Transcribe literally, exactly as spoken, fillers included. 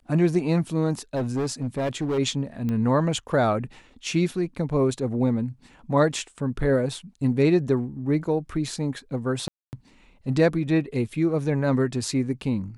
Under the influence of this infatuation, an enormous crowd, chiefly composed of women, marched from Paris, invaded the regal precincts of Versailles, and deputed a few of their number to see the king.